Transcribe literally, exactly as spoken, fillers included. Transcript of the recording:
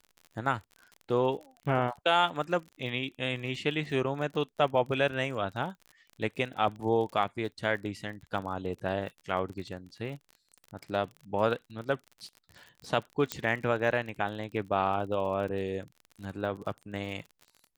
है ना। तो हाँ। उसका मतलब इनि, इनिशियली शुरू में तो उतना पॉपुलर नहीं हुआ था, लेकिन अब वो काफी अच्छा डिसेंट कमा लेता है क्लाउड किचन से। मतलब बहुत मतलब सब कुछ रेंट वगैरह निकालने के बाद, और मतलब अपने